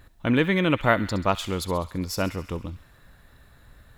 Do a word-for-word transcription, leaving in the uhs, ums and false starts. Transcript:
I'm living in an apartment on Bachelor's Walk in the centre of Dublin.